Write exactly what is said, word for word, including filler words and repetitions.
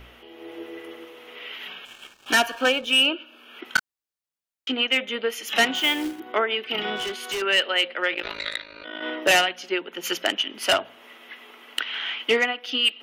Now to play a G, you can either do the suspension or you can just do it like a regular. But I like to do it with the suspension. So you're going to keep